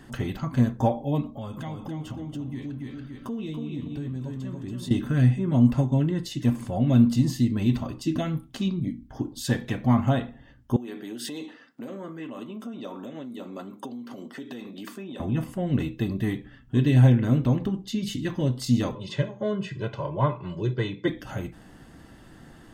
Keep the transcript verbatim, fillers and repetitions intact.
其他嘅國安外交高層官員，高野議員對美國政府表示，佢係希望透過呢一次嘅訪問展示美台之間堅如磐石嘅關係。高野表示，兩岸未來應該由兩岸人民共同決定，而非由一方嚟定奪。佢哋係兩黨都支持一個自由而且安全嘅台灣，唔會被逼係。